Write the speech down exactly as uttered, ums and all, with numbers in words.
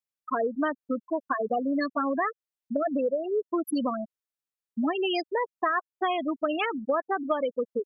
खरिदमा छुटको फाइदा लिन पाउँदा म धेरै खुसी भएँ। मैले यसमा सात सय रुपैयाँ बचत गरेको छु।